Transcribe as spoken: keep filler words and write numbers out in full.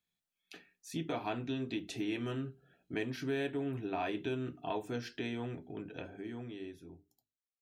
Sie behandeln die Themen Menschwerdung, Leiden, Auferstehung und Erhöhung Jesu.